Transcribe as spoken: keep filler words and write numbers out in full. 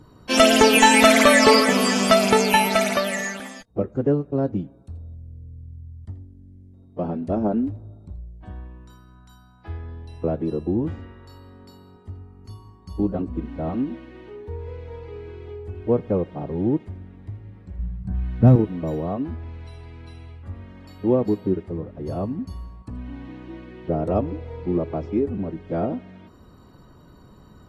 Perkedel keladi. Bahan-bahan: keladi rebus, udang pindang, wortel parut, daun bawang, dua butir telur ayam, garam, gula pasir, merica,